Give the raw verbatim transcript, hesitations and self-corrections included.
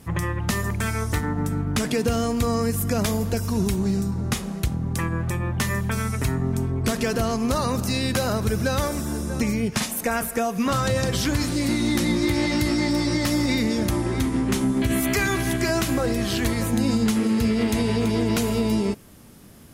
Tak je dávno искал такую, так я давно в тебя влюблен. Ты сказка в моей жизни, сказка в моей жизни.